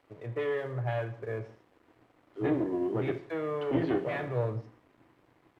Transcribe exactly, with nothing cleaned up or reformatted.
Ethereum has this, this Ooh, these two candles